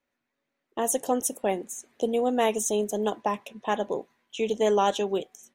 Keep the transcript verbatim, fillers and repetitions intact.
As a consequence, the newer magazines are not back-compatible due to their larger width.